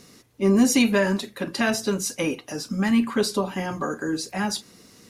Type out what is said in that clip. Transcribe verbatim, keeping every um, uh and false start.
In this event, contestants ate as many Krystal hamburgers as